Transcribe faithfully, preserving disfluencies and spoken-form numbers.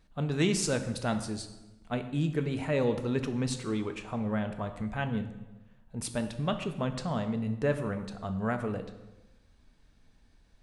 Under these circumstances, I eagerly hailed the little mystery which hung around my companion, and spent much of my time in endeavouring to unravel it.